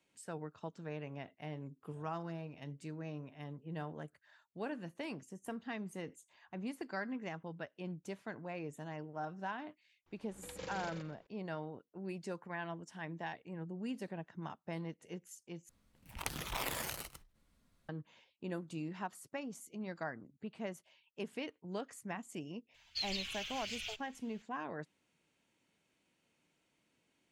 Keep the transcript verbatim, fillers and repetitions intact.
So we're cultivating it and growing and doing, and, you know, like, what are the things? It's sometimes it's, I've used the garden example, but in different ways. And I love that because, um, you know, we joke around all the time that, you know, the weeds are going to come up, and it's, it's, it's, and, you know, do you have space in your garden? Because if it looks messy and it's like, oh, I'll just plant some new flowers,